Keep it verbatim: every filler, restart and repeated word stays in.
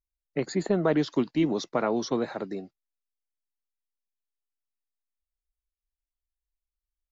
Existen varios cultivos para uso de jardín.